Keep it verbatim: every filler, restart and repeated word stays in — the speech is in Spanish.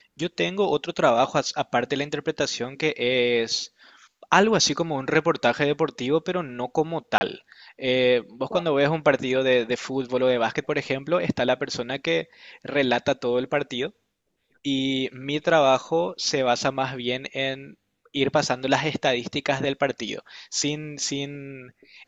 Yo tengo otro trabajo as- aparte de la interpretación que es algo así como un reportaje deportivo, pero no como tal. Eh, vos cuando ves un partido de, de fútbol o de básquet, por ejemplo, está la persona que relata todo el partido y mi trabajo se basa más bien en ir pasando las estadísticas del partido, sin, sin